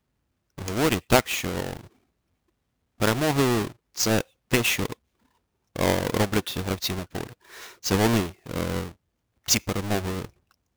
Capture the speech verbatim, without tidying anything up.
говорять так, що перемоги – це те, що роблять гравці на полі. Це вони ці перемоги